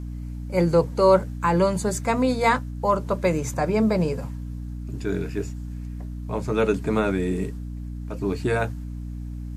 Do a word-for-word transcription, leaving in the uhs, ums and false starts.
el doctor Alonso Escamilla, ortopedista. Bienvenido. Muchas gracias. Vamos a hablar del tema de patología